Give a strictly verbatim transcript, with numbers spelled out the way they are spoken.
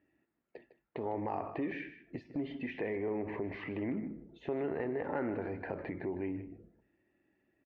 Traumatisch ist nicht die Steigerung von schlimm, sondern eine andere Kategorie.